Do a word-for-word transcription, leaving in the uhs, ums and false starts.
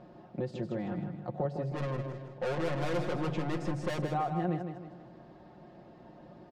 Mister Graham. Of course, he's getting older, and notice what Richard Nixon said about him. He's,